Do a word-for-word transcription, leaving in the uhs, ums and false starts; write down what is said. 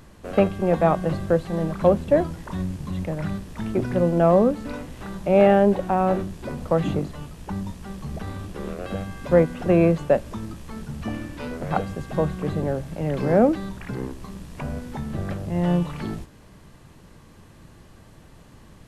Thinking about this person in the poster. She's got a cute little nose, and um, of course she's very pleased that perhaps this poster's in her in her room. And